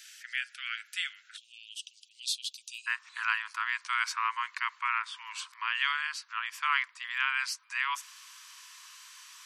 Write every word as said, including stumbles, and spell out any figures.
activo, que son los compromisos que tiene el Ayuntamiento de Salamanca para sus mayores, realizar actividades de ocio.